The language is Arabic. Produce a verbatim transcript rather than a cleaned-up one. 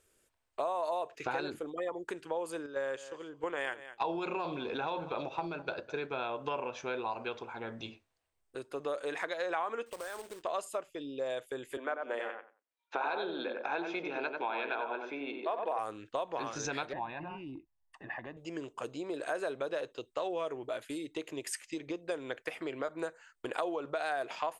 اه اه بتتكلم في فهل الميه ممكن تبوظ ال- الشغل البنى يعني. او الرمل، الهواء بيبقى محمل بأتربة ضارة شوية للعربيات والحاجات دي. التض... الحاجة العوامل الطبيعيه ممكن تاثر في ال- في ال- في المبنى يعني. فهل هل في دهانات معينة او هل في طبعا طبعا التزامات الحاجات معينة؟ دي الحاجات دي من قديم الازل بدات تتطور، وبقى فيه تكنيكس كتير جدا انك تحمي المبنى، من اول بقى الحفر